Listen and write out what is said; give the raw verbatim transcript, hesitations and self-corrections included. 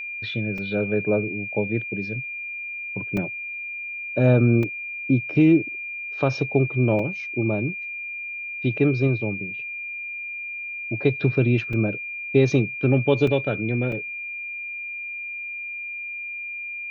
chinesa já veio de lá o Covid, por exemplo, porque não? Ahm, e que faça com que nós, humanos, fiquemos em zombies. O que é que tu farias primeiro? É assim, tu não podes adotar nenhuma.